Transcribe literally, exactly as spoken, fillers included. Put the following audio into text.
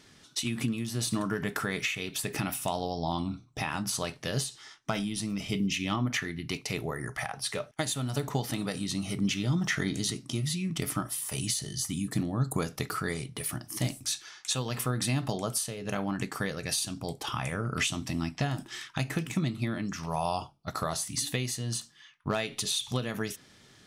So you can use this in order to create shapes that kind of follow along paths like this by using the hidden geometry to dictate where your paths go. All right, so another cool thing about using hidden geometry is it gives you different faces that you can work with to create different things. So like, for example, let's say that I wanted to create like a simple tire or something like that. I could come in here and draw across these faces, right, to split everything.